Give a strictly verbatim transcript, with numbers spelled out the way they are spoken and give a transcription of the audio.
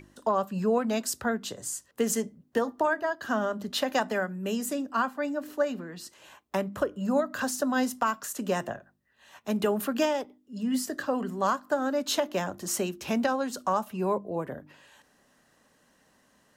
off your next purchase. Visit built bar dot com to check out their amazing offering of flavors and put your customized box together. And don't forget, use the code LOCKEDON at checkout to save ten dollars off your order.